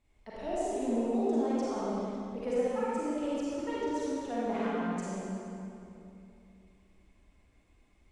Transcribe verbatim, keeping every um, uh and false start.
A person whom all delight to honour, because the facts in the case prevent us from throwing the hammer at him.